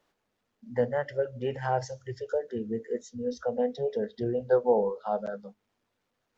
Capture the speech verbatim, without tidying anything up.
The network did have some difficulty with its news commentators during the war, however.